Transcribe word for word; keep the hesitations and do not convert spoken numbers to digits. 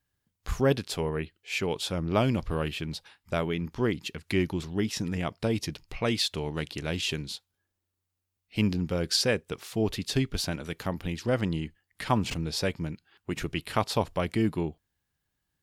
predatory short-term loan operations that were in breach of Google's recently updated Play Store regulations. Hindenburg said that forty-two percent of the company's revenue comes from the segment, which would be cut off by Google.